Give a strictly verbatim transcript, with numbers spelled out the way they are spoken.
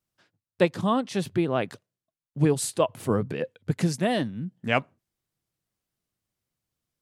they can't just be like, we'll stop for a bit, because then... Yep.